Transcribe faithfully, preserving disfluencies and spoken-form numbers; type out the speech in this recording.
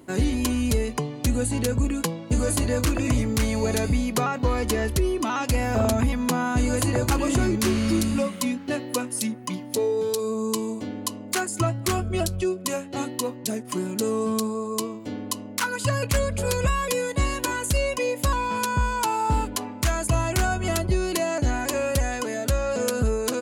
You go see the good, you go see the good in me. Whether be bad boy, just be my girl or him, man. You go see the good. I go show you to love you never see before. Just like Romeo and Juliet, I go die for your love. I go show you true, true love you never see before. Just like Romeo and Juliet, I go die for your love.